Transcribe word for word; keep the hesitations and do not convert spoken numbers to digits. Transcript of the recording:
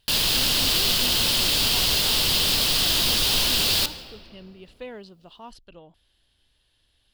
With him the affairs of the hospital.